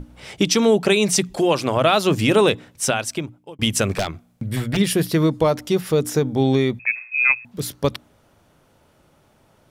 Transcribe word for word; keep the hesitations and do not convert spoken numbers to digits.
І чому українці кожного разу вірили царським обіцянкам? В більшості випадків це були спадкові